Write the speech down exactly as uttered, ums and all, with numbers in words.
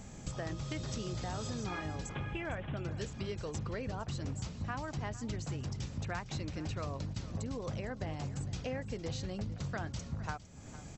than fifteen thousand miles. Here are some of this vehicle's great options: power passenger seat, traction control, dual airbags, air conditioning, front, power